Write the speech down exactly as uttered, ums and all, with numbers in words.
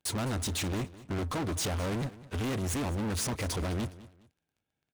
Swann intitulé « Le camp de Tiaroy », réalisé en mille neuf cent quatre-vingt-huit.